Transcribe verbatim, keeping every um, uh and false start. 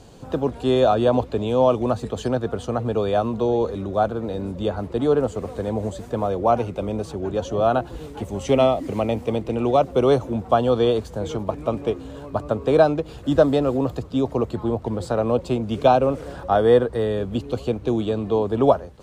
Porque habíamos tenido algunas situaciones de personas merodeando el lugar en, en días anteriores. Nosotros tenemos un sistema de guardias y también de seguridad ciudadana que funciona permanentemente en el lugar, pero es un paño de extensión bastante, bastante grande, y también algunos testigos con los que pudimos conversar anoche indicaron haber eh, visto gente huyendo del lugar.